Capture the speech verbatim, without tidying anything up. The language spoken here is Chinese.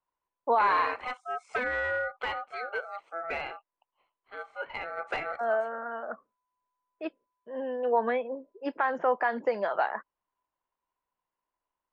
哇，他是心干净的衣服呗，还是 M 在？呃，一嗯，我们一般都干净了吧？